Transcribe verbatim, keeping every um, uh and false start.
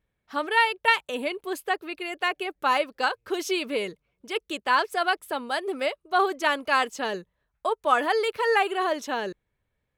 हमरा एकटा एहन पुस्तक विक्रेताकेँ पाबि कऽ खुशी भेल जे किताबसभक सम्बन्धमे बहुत जानकार छल। ओ पढ़ल लिखल लागि रहल छल।